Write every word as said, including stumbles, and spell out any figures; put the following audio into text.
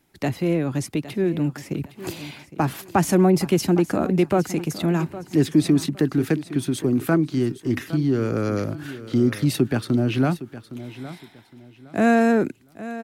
tout à fait respectueux. Donc, c'est pas, pas seulement une question d'époque, ces questions-là. Est-ce que c'est aussi peut-être le fait que ce soit une femme qui ait écrit, euh, qui ait écrit ce personnage-là ? euh, euh,